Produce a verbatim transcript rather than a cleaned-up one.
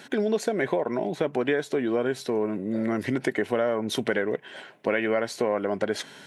que el mundo sea mejor, ¿no? O sea, podría esto ayudar esto, imagínate que fuera un superhéroe, podría ayudar esto a levantar